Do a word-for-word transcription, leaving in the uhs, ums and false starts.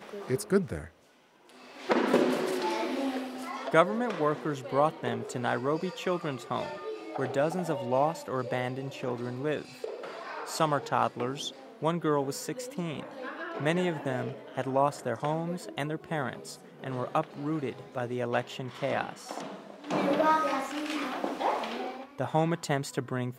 It's good there. Government workers brought them to Nairobi Children's Home, where dozens of lost or abandoned children live. Some are toddlers. One girl was sixteen. Many of them had lost their homes and their parents and were uprooted by the election chaos. The home attempts to bring